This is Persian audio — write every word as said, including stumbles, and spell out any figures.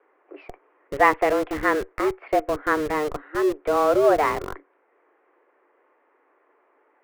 زعفران که هم عطر و هم رنگ و هم دارو و درمان.